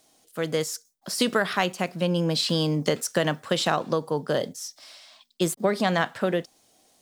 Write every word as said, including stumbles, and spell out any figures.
for this super high-tech vending machine that's going to push out local goods, is working on that prototype.